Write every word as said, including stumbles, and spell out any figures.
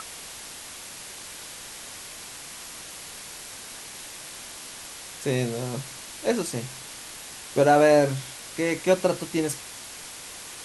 Sí, no. Eso sí. Pero a ver, ¿qué, qué otra tú tienes?